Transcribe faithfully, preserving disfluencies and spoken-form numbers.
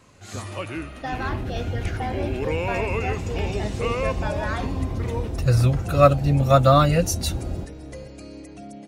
Der sucht gerade mit dem Radar jetzt.